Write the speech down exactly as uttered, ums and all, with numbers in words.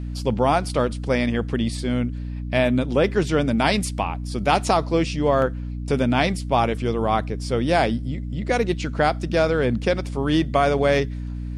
So LeBron starts playing here pretty soon, and Lakers are in the ninth spot. So that's how close you are to the ninth spot if you're the Rockets. So, yeah, you, you got to get your crap together. And Kenneth Faried, by the way,